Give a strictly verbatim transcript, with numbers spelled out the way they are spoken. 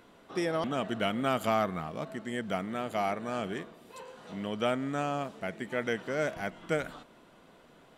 තියෙනවා. අපි දන්නා කාරණාවක්. ඉතින් ඒ දන්නා කාරණාවේ නොදන්නා පැතිකඩක ඇත්ත